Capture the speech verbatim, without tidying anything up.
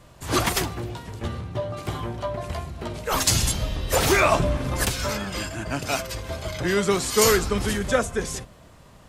Ryuzo's stories don't do you justice.